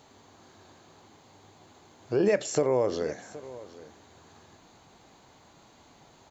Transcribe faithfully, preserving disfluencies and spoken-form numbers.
лепс рожи